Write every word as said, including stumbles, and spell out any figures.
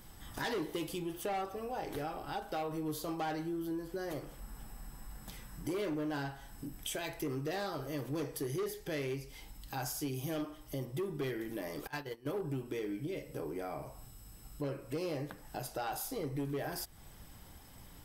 I didn't think he was Charleston White, y'all. I thought he was somebody using his name. Then when I tracked him down and went to his page, I see him and Dewberry name. I didn't know Dewberry yet though, y'all. But then I started seeing Dewberry. I